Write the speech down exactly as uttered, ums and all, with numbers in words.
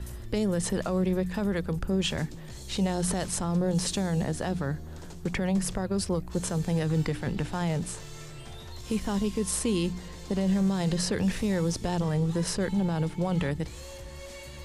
Baylis had already recovered her composure. She now sat somber and stern as ever, returning Spargo's look with something of indifferent defiance. He thought he could see that in her mind a certain fear was battling with a certain amount of wonder that